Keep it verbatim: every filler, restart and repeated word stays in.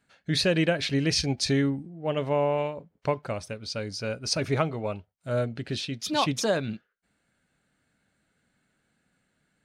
who said he'd actually listened to one of our podcast episodes, uh, the Sophie Hunger one, um, because she'd... It's not... she'd... Um...